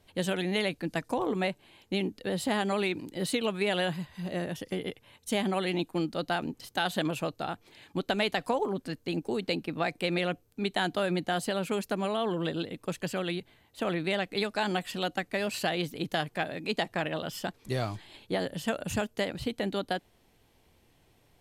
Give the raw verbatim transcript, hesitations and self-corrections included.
ja se oli neljäkymmentäkolme, niin sehän oli silloin vielä, sehän oli niin kuin tota, sitä asemasotaa. Mutta meitä koulutettiin kuitenkin, vaikka ei meillä mitään toimintaa siellä Suistamon laululle, koska se oli, se oli vielä jo Kannaksella tai jossain Itä, Itä-Karjalassa. Yeah. Ja se, se, sitten tuota...